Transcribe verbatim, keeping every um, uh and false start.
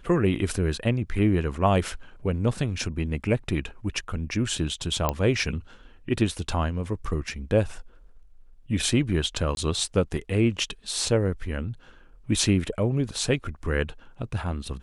Truly, if there is any period of life when nothing should be neglected which conduces to salvation, it is the time of approaching death. Eusebius tells us that the aged Serapion received only the sacred bread at the hands of